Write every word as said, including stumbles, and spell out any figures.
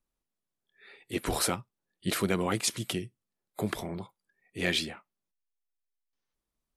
Et pour ça, il faut d'abord expliquer, comprendre et agir.